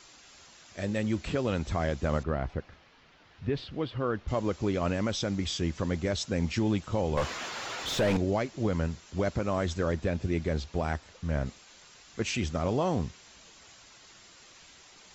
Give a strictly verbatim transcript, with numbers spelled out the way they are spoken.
and then you kill an entire demographic. This was heard publicly on M S N B C from a guest named Julie Kohler, saying white women weaponize their identity against black men. But she's not alone.